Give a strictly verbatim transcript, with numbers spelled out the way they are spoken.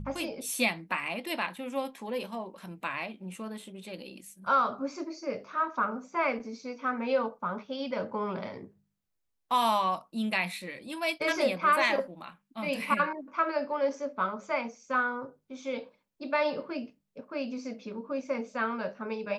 会还是显白，对吧？就是说涂了以后很白，你说的是不是这个意思？哦，不是不是，它防晒只是它没有防黑的功能。哦，应该是因为但是他们也不它是在乎嘛。嗯，对他对。们他们的功能是防晒伤，就是一般会会就是皮肤会晒伤的，他们一般。